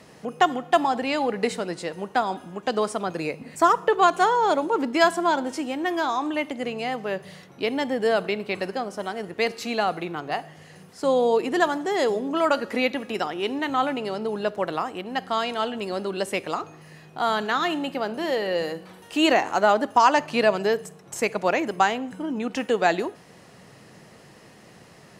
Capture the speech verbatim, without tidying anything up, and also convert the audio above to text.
முட்டை முட்டை மாதிரியே ஒரு டிஷ் வந்துச்சு, முட்டை முட்டை தோசை மாதிரியே. சாப்பிட்டு பார்த்தா ரொம்ப வித்தியாசமாக இருந்துச்சு. என்னங்க ஆம்லேட்டுங்கிறீங்க, என்னது இது அப்படின்னு கேட்டதுக்கு அவங்க சொன்னாங்க இதுக்கு பேர் சீலா அப்படின்னாங்க. ஸோ இதில் வந்து உங்களோட க்ரியேட்டிவிட்டி தான், என்னன்னாலும் நீங்கள் வந்து உள்ளே போடலாம், என்ன காயினாலும் நீங்கள் வந்து உள்ளே சேர்க்கலாம். நான் இன்றைக்கி வந்து கீரை, அதாவது பாலக்கீரை வந்து சேர்க்க போகிறேன். இது பயங்கர நியூட்ரிட்டிவ் வேல்யூ.